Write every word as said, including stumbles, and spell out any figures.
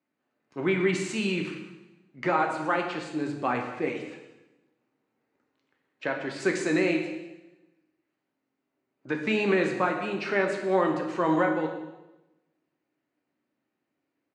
We receive God's righteousness by faith. Chapter six and eight, the theme is by being transformed from rebel